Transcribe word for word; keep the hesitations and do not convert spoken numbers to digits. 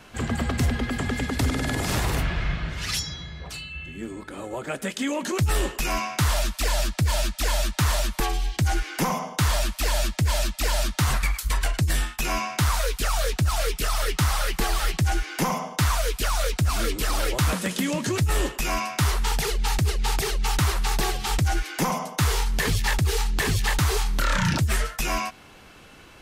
竜が我が敵を食らう。敵を食らう。